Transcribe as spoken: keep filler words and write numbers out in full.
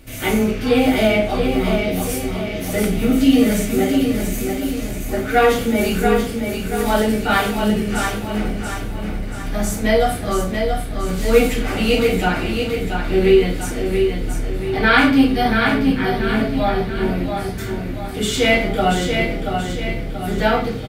and declare air of the mountains. There's beauty in the smell, in the smell, the crushed merry, crushed merry, fallen pine, fallen pine, fallen pine, the smell of earth, smell of earth, poetry created by, created by, irradiance, irradiance, and I take the hand, take the hand upon a poem to share the torch, share the torch, without the